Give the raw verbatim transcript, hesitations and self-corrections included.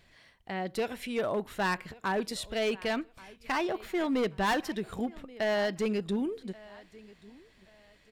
Uh, durf je je ook vaker uit te spreken. Ga je ook veel meer buiten de groep uh, dingen doen. De,